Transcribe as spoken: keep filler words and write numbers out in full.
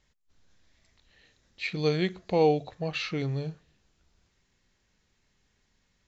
человек паук машины